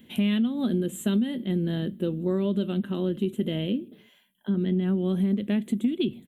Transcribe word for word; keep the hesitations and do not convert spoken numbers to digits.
panel and the summit and the, the world of oncology today. Um, and now we'll hand it back to Judy.